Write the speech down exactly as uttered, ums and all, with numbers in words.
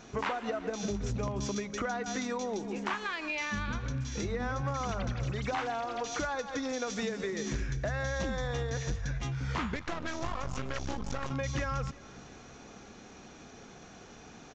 Everybody have them boobs now, so me cry for you. You go long, yeah. Yeah, man. Me go long, me cry for you, no baby. Hey. Because me want to see me boobs and me can't.